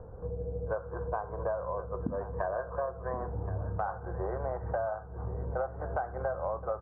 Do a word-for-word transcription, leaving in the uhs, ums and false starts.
ترافیک سنگین در آزادگاه کرج کاظمی، محدودیه میشهر، ترافیک سنگین در آزاد